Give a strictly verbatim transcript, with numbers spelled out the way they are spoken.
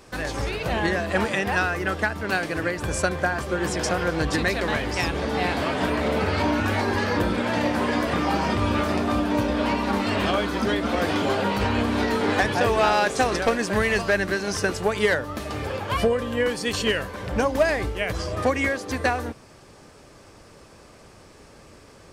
Yeah, and, and uh, you know, Catherine and I are going to race the SunPass thirty-six hundred in the Jamaica, Jamaica race. Yeah. Oh, it's a great party. And so, uh, tell us, Koni's Marina has been in business since what year? forty years this year. No way! Yes. forty years, two thousand?